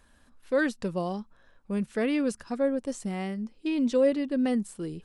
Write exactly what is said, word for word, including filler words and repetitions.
First of all, when Freddie was covered with the sand, he enjoyed it immensely.